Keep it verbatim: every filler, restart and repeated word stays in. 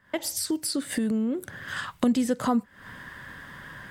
selbst zuzufügen und diese kom